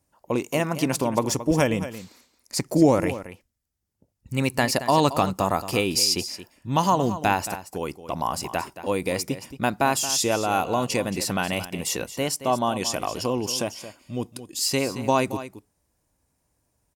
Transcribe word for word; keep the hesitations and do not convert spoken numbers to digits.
oli enemmän kiinnostavampaa kuin se puhelin, se kuori. Nimittäin se Alcantara-keissi. Mä haluan päästä koittamaan sitä oikeesti. Mä en päässyt siellä launch-eventissä, mä en ehtinyt sitä testaamaan, jos siellä olisi ollut se, mutta se vaikutti